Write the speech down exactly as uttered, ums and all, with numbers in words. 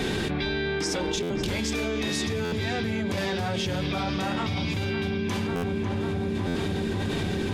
Such a gangster, you still hear me when I shut my mouth.